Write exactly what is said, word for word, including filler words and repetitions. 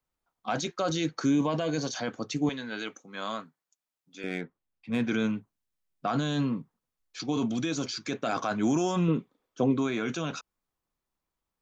아직까지 그 바닥에서 잘 버티고 있는 애들 보면 이제 걔네들은 나는 죽어도 무대에서 죽겠다 약간 요런 정도의 열정을 가